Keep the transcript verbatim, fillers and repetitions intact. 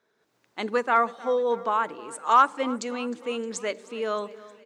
and with our whole bodies, often doing things that feel